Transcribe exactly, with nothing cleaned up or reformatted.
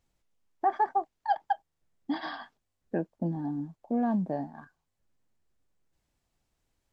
그렇구나. 폴란드. 아,